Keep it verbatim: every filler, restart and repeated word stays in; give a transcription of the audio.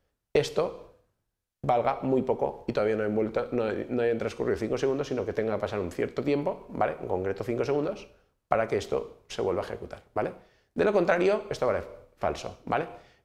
esto valga muy poco y todavía no hayan, vuelto, no, no hayan transcurrido cinco segundos, sino que tenga que pasar un cierto tiempo, ¿vale? En concreto cinco segundos, para que esto se vuelva a ejecutar, ¿vale? De lo contrario, esto vale falso, ¿vale?